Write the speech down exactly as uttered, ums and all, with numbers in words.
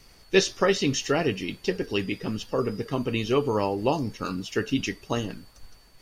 This pricing strategy typically becomes part of the company's overall long-term strategic plan.